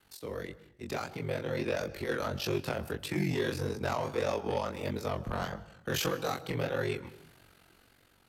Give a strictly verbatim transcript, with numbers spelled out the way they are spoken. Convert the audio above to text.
Story, a documentary that appeared on Showtime for two years and is now available on Amazon Prime. Her short documentary,